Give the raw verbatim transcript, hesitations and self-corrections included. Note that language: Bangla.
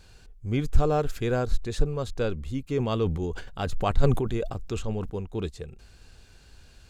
মিরথালার ফেরার স্টেশনমাস্টার ভি কে মালব্য আজ পাঠানকোটে আত্মসমর্পণ করেছেন।